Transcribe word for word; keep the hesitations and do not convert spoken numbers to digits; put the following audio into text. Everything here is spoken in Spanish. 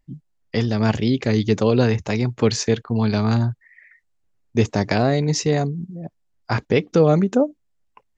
es la más rica y que todos la destaquen por ser como la más destacada en ese am- aspecto o ámbito,